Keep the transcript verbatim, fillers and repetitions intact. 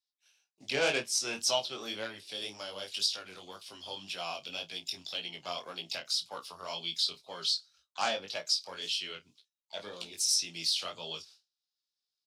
Good. It's it's ultimately very fitting. My wife just started a work from home job, and I've been complaining about running tech support for her all week. So of course, I have a tech support issue, and everyone gets to see me struggle with.